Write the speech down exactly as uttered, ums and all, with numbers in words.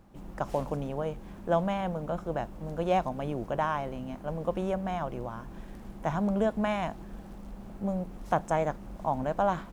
กับคนคนนี้เว้ยแล้วแม่มึงก็คือแบบมึงก็แยกออกมาอยู่ก็ได้อะไรเงี้ยแล้วมึงก็ไปเยี่ยมแม่ดีวะแต่ถ้ามึงเลือกแม่มึงตัดใจจากอ๋องได้ปะล่ะ